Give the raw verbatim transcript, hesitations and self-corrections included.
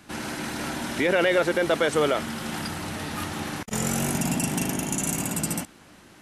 Tierra Negra setenta pesos, ¿verdad?